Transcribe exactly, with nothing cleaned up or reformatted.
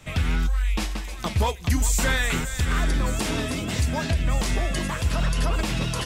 about you sing. I know, wanna know who. Come, come,